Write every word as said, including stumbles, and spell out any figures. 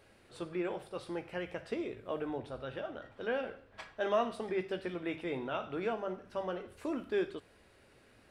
så blir det ofta som en karikatyr av det motsatta könet, eller hur? En man som byter till att bli kvinna, då gör man, tar man fullt ut och